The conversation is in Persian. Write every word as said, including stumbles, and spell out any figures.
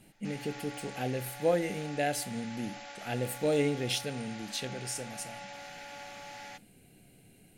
اینه که تو تو الفبای این درس موندی، تو الفبای این رشته موندی، چه برسه مثلا